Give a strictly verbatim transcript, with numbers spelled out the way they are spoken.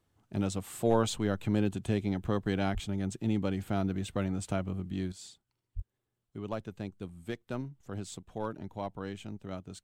And as a force, we are committed to taking appropriate action against anybody found to be spreading this type of abuse. We would like to thank the victim for his support and cooperation throughout this